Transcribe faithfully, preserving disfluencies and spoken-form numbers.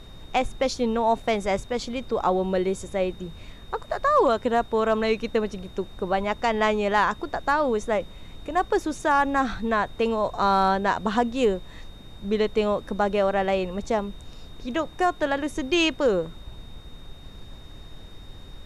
Especially, no offense, especially to our Malay society. Aku tak tahu lah kenapa orang Melayu kita macam gitu. Kebanyakan lainnya lah. Aku tak tahu. It's like, kenapa susah nak, nak tengok, uh, nak bahagia bila tengok kebahagiaan orang lain. Macam, hidup kau terlalu sedih apa?